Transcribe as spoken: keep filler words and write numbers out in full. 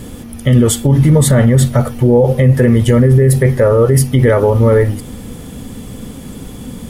En los últimos años actuó entre millones de espectadores y grabó nueve discos.